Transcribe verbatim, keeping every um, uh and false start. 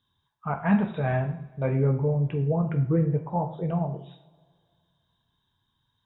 I understand that you are going to want to bring the cops in on this.